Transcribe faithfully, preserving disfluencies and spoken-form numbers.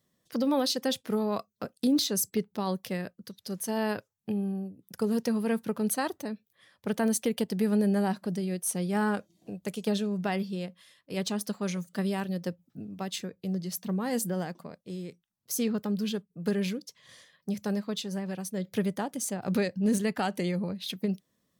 Подумала ще теж про інше з-під палки. Тобто це, коли ти говорив про концерти, про те, наскільки тобі вони нелегко даються. Я, так як я живу в Бельгії, я часто ходжу в кав'ярню, де бачу іноді Стромає здалеку, і всі його там дуже бережуть. Ніхто не хоче зайвий раз навіть привітатися, аби не злякати його, щоб він